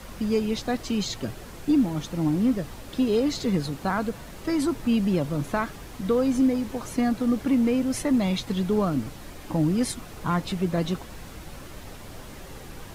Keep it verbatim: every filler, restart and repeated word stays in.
e estatística e mostram ainda que este resultado fez o P I B avançar dois vírgula cinco por cento no primeiro semestre do ano. Com isso, a atividade